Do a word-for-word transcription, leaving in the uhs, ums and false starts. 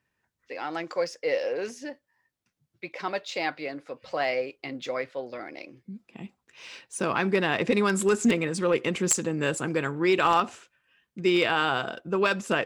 The online course is Become a Champion for Play and Joyful Learning. Okay. So I'm going to, if anyone's listening and is really interested in this, I'm going to read off the uh, the website